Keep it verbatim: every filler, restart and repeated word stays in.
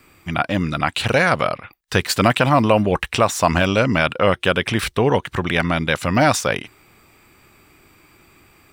mina ämnena kräver. Texterna kan handla om vårt klassamhälle med ökade klyftor och problemen det för med sig.